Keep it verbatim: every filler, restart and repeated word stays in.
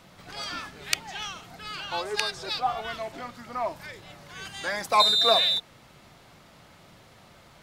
Oh, they wasn't the clock, wasn't no penalties and all. They ain't stopping the clock.